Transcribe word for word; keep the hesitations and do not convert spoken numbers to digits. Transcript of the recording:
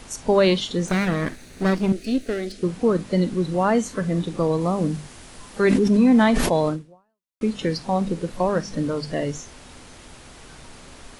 His boyish desire led him deeper into the wood than it was wise for him to go alone, for it was near nightfall and wild creatures haunted the forest in those days.